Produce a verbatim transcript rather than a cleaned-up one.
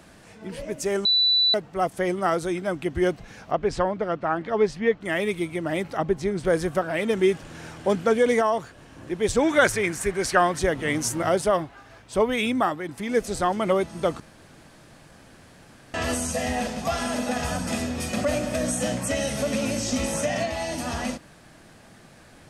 Im Speziellen Plattfellenhauser Ihnen gebührt ein besonderer Dank. Aber es wirken einige Gemeinden bzw. Vereine mit und natürlich auch die Besuchersdienste, die das Ganze ergänzen. Also so wie immer, wenn viele zusammenhalten, da